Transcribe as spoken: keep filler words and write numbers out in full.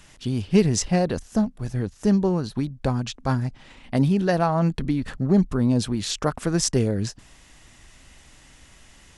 She hit his head a thump with her thimble as we dodged by, and he let on to be whimpering as we struck for the stairs.